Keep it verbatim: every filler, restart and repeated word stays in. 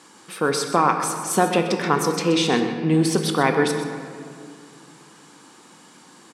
First box, subject to consultation, new subscribers.